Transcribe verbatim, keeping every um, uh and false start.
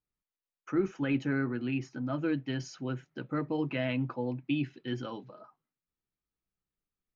Proof later released another diss with The Purple Gang called Beef Is Over.